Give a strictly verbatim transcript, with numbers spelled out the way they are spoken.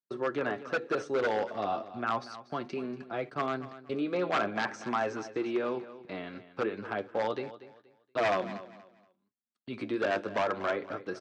we're going to click this little uh, mouse pointing icon, and you may want to maximize this video and put it in high quality. Um, you could do that at the bottom right of this